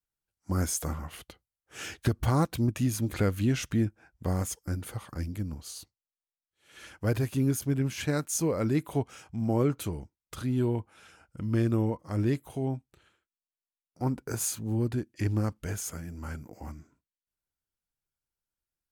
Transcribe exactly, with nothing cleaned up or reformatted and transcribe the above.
Meisterhaft. Gepaart mit diesem Klavierspiel war es einfach ein Genuss. Weiter ging es mit dem Scherzo Allegro molto, Trio meno allegro, und es wurde immer besser in meinen Ohren.